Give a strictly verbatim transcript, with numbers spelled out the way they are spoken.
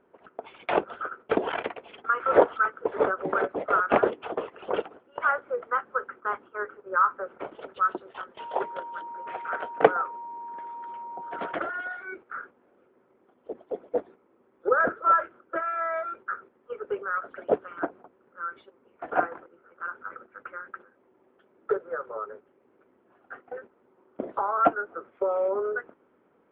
Michael is friends with the Devil Wears Prada. He has his Netflix set here to the office and he watches on the computers when things are slow. Where's my steak? He's a big Meryl Streep fan, so I shouldn't be surprised that he's identified with her character. Give me a moment. On the phone.